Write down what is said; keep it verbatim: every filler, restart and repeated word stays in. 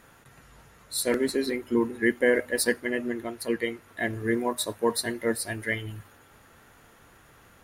Services include repair, asset management consulting, and remote support centers and training.